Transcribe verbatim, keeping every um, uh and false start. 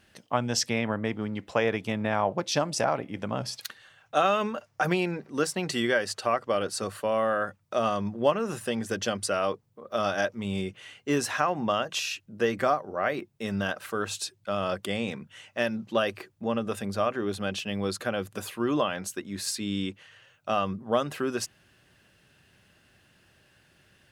on this game, or maybe when you play it again now, what jumps out at you the most? Um, I mean, listening to you guys talk about it so far, um, one of the things that jumps out uh, at me is how much they got right in that first uh, game. And like one of the things Audrey was mentioning was kind of the through lines that you see um, run through this